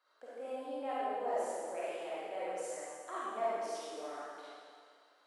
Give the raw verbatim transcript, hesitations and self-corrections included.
But then you never was the redheaded noticer. I've noticed you weren't.